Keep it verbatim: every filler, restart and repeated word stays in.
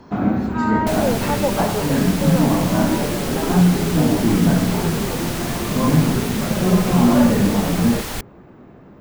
ใช่ถ้าปกติเป็นเสื้อ